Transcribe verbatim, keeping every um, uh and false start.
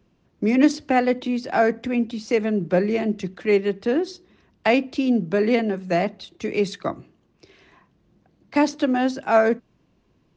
Municipalities owe twenty-seven billion dollars to creditors, eighteen billion dollars of that to Eskom. Customers owe